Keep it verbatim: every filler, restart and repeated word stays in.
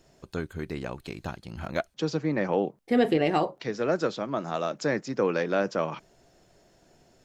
對佢哋有幾大影響嘅。Josephine 你好，Timothy 你好，其實咧就想問下啦，即係知道你咧就